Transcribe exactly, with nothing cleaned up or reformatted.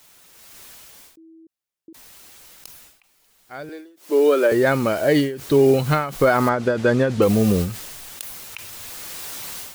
Alilikpowo le yame eye towo hã ƒe amadede nye gbemumu.